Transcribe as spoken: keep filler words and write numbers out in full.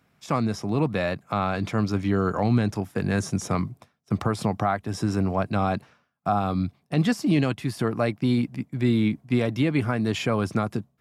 on this a little bit uh, in terms of your own mental fitness and some some personal practices and whatnot. Um, and just so you know, too, sir, like the, the the the idea behind this show is not to